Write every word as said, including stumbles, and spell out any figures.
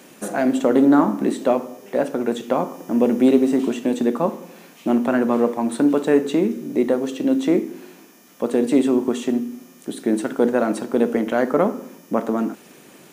I am studying now. Please stop. Test packet अच्छी top. Number B रे भी से question अच्छी देखो. Non finite verb function पचारी ची. Data question अच्छी. पचारी ची इस वो question screenshot करी तार answer करे पे try करो. वर्तमान